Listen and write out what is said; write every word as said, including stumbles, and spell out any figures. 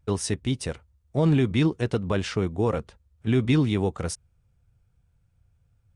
нравился Питер, он любил этот большой город, любил его красоту.